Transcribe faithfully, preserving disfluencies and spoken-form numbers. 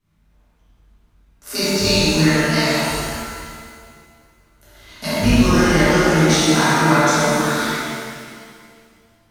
fifteen year and a half. And people in there looking at you like you are too high.